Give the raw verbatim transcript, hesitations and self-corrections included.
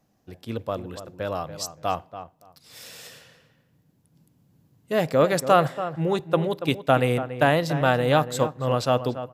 eli kilpailullista pelaamista. Ja ehkä oikeastaan muitta mutkittaa, niin tämä ensimmäinen jakso me ollaan saatu